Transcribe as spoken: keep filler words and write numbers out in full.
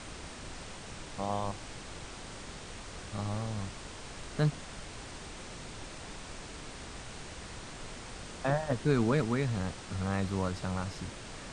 哦哦，但哎，对我也我也很很爱做香辣蟹。